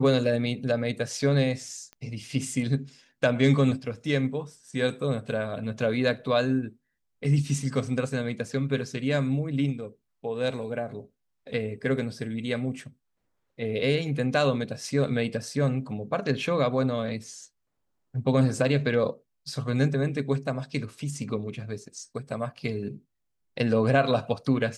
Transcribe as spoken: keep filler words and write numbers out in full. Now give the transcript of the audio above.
Bueno, la, de mi- la meditación es, es difícil también con nuestros tiempos, ¿cierto? Nuestra, nuestra vida actual es difícil concentrarse en la meditación, pero sería muy lindo poder lograrlo. Eh, creo que nos serviría mucho. Eh, he intentado meditación, meditación como parte del yoga, bueno, es un poco necesaria, pero sorprendentemente cuesta más que lo físico muchas veces, cuesta más que el, el lograr las posturas.